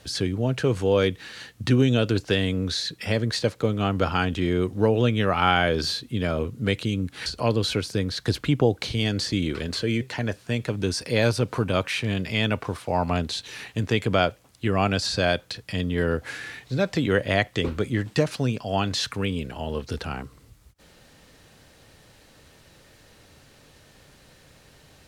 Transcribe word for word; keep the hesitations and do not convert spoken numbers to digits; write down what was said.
So you want to avoid doing other things, having stuff going on behind you, rolling your eyes, you know, making all those sorts of things, because people can see you. And so you kind of think of this as a production and a performance, and think about you're on a set and you're, it's not that you're acting, but you're definitely on screen all of the time.